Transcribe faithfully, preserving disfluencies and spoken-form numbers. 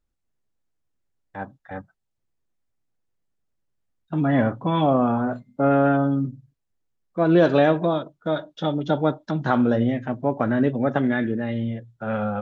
ครับครับทำไมอ่ะก็เออก็เลือกแล้วก็ก็ชอบไม่ชอบก็ต้องทำอะไรเงี้ยครับเพราะก่อนหน้านี้ผมก็ทำงานอยู่ในเอ่อ